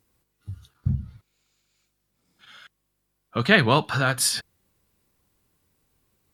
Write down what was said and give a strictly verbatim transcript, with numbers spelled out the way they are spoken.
Okay, well, that's